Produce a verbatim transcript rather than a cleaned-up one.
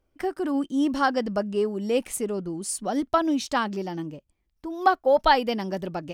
ಲೇಖಕ್ರು ಈ ಭಾಗದ್ ಬಗ್ಗೆ ಉಲ್ಲೇಖಿಸಿರೋದು ಸ್ವಲ್ಪನೂ ಇಷ್ಟ ಆಗ್ಲಿಲ್ಲ ನಂಗೆ. ತುಂಬಾ ಕೋಪ ಇದೆ ನಂಗದ್ರ್ ಬಗ್ಗೆ.